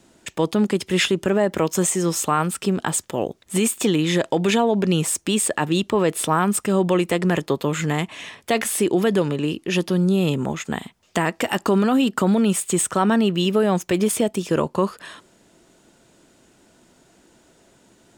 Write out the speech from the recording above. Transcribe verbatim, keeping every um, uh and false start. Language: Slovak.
Potom, keď prišli prvé procesy so Slánskym a spol. Zistili, že obžalobný spis a výpoveď Slánskeho boli takmer totožné, tak si uvedomili, že to nie je možné. Tak, ako mnohí komunisti sklamaní vývojom v päťdesiatych rokoch